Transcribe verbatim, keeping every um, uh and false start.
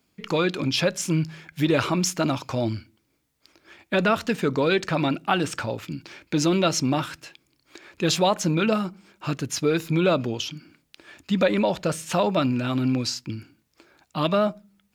Gold und Schätzen wie der Hamster nach Korn. Er dachte, für Gold kann man alles kaufen, besonders Macht. Der schwarze Müller hatte zwölf Müllerburschen, die bei ihm auch das Zaubern lernen mussten. Aber